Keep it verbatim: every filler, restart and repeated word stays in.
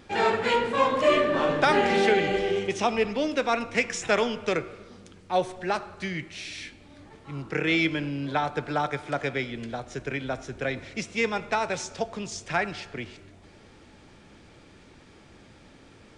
Dankeschön. Jetzt haben wir einen wunderbaren Text darunter auf Plattdeutsch. In Bremen, lade Blage, Flagge wehen, latze drill, latze drein. Ist jemand da, der Stockenstein spricht?